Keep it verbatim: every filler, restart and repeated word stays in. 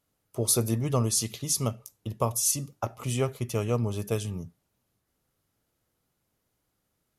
Pour ses débuts dans le cyclisme, il participe à plusieurs critériums aux États-Unis.